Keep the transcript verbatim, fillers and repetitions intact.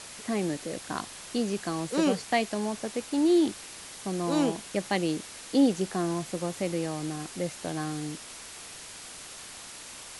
タイムというかいい時間を過ごしたいと思った時に、うん、その、うん、やっぱりいい時間を過ごせるようなレストラン